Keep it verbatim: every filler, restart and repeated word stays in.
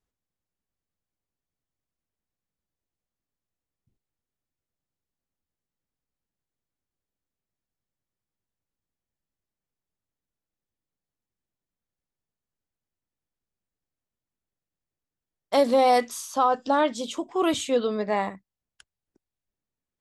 Evet, saatlerce çok uğraşıyordum bir de.